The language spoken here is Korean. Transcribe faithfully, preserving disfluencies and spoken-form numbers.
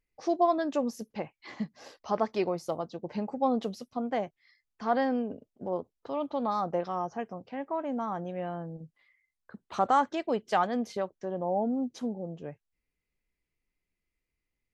쿠버는 좀 습해. 바다 끼고 있어가지고 밴쿠버는 좀 습한데 다른 뭐 토론토나 내가 살던 캘거리나 아니면 그 바다 끼고 있지 않은 지역들은 엄청 건조해.